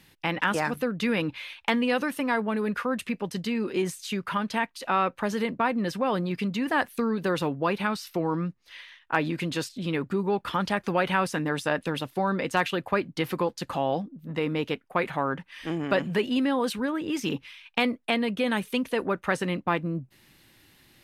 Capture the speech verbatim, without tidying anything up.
and ask yeah. what they're doing. And the other thing I want to encourage people to do is to contact uh, President Biden as well. And you can do that through, there's a White House form. Uh, you can just, you know, Google contact the White House, and there's a there's a form. It's actually quite difficult to call. They make it quite hard. Mm-hmm. But the email is really easy. And and again, I think that what President Biden